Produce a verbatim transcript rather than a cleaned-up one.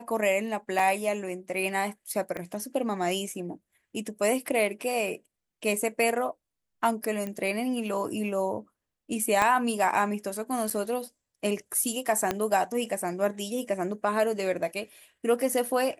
correr en la playa, lo entrena, o sea, pero está súper mamadísimo. Y tú puedes creer que, que ese perro, aunque lo entrenen y lo, y lo, y sea amiga, amistoso con nosotros, él sigue cazando gatos y cazando ardillas y cazando pájaros. De verdad que creo que ese fue